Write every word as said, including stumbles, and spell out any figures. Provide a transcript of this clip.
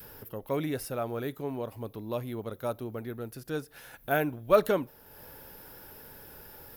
Qawli, assalamu alaikum wa rahmatullahi wa barakatuh, my dear brothers and sisters, and welcome